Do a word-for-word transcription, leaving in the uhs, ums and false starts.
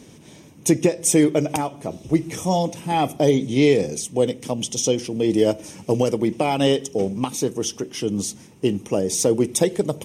to get to an outcome. We can't have eight years when it comes to social media and whether we ban it or massive restrictions in place. So we've taken the